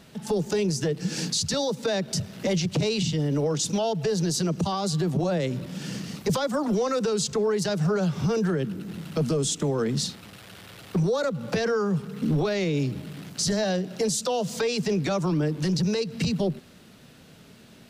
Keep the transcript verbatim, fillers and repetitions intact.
Things that still affect education or small business in a positive way. If I've heard one of those stories, I've heard a hundred of those stories. What a better way to install faith in government than to make people